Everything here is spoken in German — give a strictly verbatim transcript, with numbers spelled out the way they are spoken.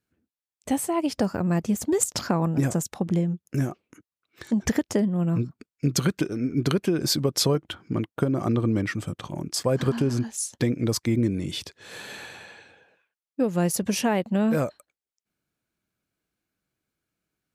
Das sage ich doch immer. Dieses Misstrauen ist ja das Problem. Ja. Ein Drittel nur noch. Ein, ein, Drittel, ein Drittel ist überzeugt, man könne anderen Menschen vertrauen. Zwei Drittel sind, denken das Gegenteil nicht. Ja, weißt du Bescheid, ne? Ja.